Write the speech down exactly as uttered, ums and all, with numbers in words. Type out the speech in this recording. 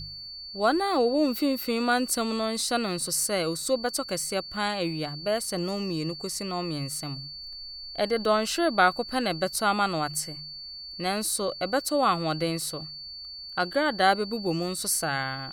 Wɔn a wɔwɔ mfimfini mantam no nhyɛ no nso sɛ osuo bɛtɔ kɛseɛ paa awia bɛyɛ sɛ nnɔn mmienu kɔsi nnɔn mmiɛnsa mu. Ɛde dɔnhwere baako pɛ na ɛbɛtɔ ama no ate, nanso ɛbɛtɔ wɔ ahoɔden so. Agradaa bɛbobɔ mu nso saa.